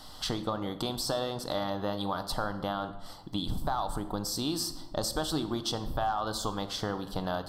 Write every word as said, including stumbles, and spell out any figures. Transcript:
Make sure you go into your game settings, and then you want to turn down the foul frequencies, especially reach and foul. This will make sure we can uh,